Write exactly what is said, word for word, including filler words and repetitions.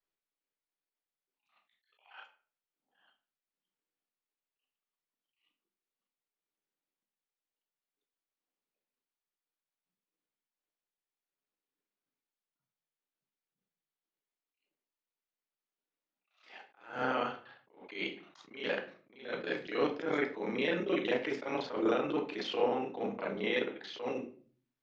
Ah, okey. Mira mira, pues, yo te recomiendo, ya que estamos hablando que son compañeros, que son